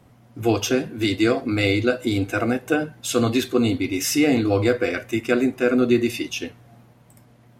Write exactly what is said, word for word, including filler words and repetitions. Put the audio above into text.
Voce, video, mail, internet sono disponibili sia in luoghi aperti che all'interno di edifici.